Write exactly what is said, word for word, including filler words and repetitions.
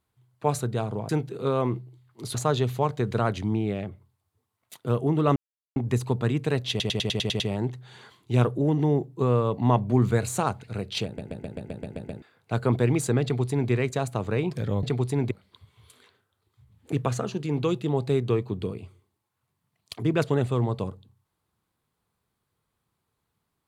poate să dea roade. Sunt uh, mesaje foarte dragi mie. Uh, unul l-am descoperit recent, iar unul uh, m-a bulversat recent. Dacă îmi permiți să mergem puțin în direcția asta, vrei? Te rog. Mergem puțin în di- E pasajul din doi Timotei doi cu doi. Biblia spune în felul următor.